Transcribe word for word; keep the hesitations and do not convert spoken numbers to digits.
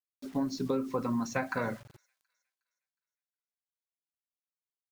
responsible for the massacre.